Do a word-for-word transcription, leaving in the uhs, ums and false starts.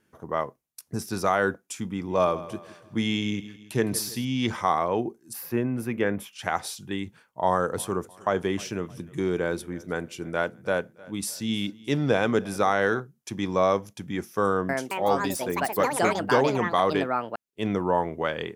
about this desire to be loved, we can see how sins against chastity are a sort of privation of the good, as we've mentioned, that that we see in them a desire to be loved, to be affirmed, all these things, but, but going about it in the wrong way.